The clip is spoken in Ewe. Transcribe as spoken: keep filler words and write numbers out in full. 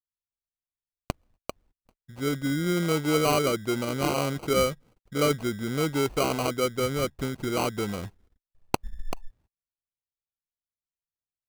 Dzedinyununyui la le deme na ŋusẽ kple dedienɔnɔdzesi ƒe amadede nye tiŋti la dome.